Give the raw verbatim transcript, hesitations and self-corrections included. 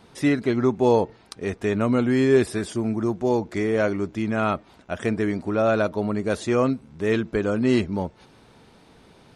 decir que el grupo este, No Me Olvides es un grupo que aglutina a gente vinculada a la comunicación del peronismo.